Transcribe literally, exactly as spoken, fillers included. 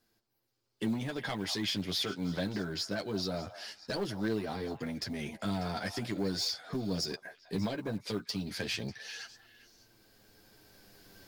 and when you have the conversations with certain vendors, that was uh, that was really eye-opening to me. Uh, I think it was, who was it? It might have been thirteen Fishing.